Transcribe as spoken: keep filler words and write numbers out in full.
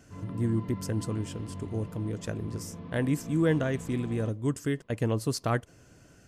give you tips and solutions to overcome your challenges. And if you and I feel we are a good fit, I can also start